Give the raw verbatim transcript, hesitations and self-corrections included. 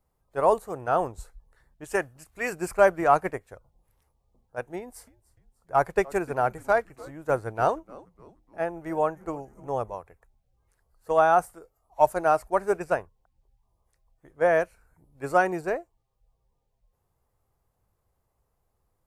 There are also nouns. We said please describe the architecture. That means the architecture is an artifact, it is used as a noun and we want to know about it. So, I asked often ask what is the design, where design is a